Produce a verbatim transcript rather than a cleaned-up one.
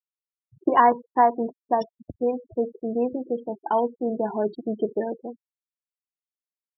Die Eiszeiten des Pleistozen prägten wesentlich das Aussehen der heutigen Gebirge.